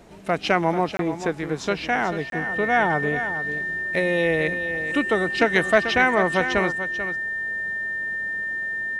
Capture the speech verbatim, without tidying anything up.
Facciamo molte iniziative sociali, culturali e tutto ciò che facciamo lo facciamo